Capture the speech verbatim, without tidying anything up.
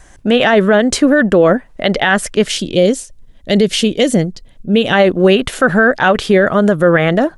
May I run to her door and ask if she is? And if she isn't, may I wait for her out here on the veranda?